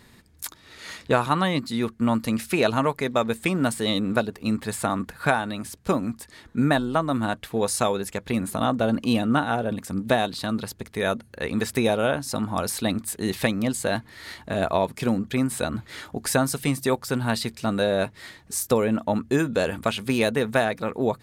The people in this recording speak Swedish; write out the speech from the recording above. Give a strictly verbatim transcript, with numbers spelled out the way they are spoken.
Ja, han har ju inte gjort någonting fel. Han råkar ju bara befinna sig i en väldigt intressant skärningspunkt mellan de här två saudiska prinsarna, där den ena är en liksom välkänd, respekterad investerare som har slängts i fängelse eh, av kronprinsen. Och sen så finns det ju också den här kittlande storyn om Uber, vars vd vägrar åka